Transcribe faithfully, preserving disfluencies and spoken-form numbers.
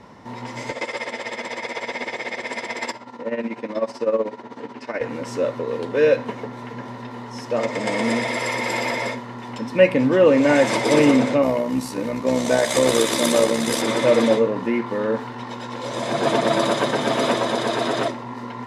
And you can also tighten this up a little bit. Stopping them. It's making really nice clean combs, and I'm going back over some of them just to cut them a little deeper.